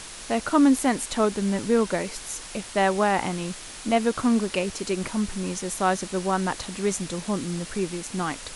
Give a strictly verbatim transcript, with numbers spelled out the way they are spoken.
Their common sense told them that real ghosts, if there were any, never congregated in companies the size of the one that had risen to haunt them the previous night.